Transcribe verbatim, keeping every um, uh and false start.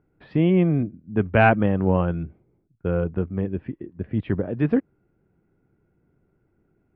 seeing the Batman one, the the the, the feature. Is there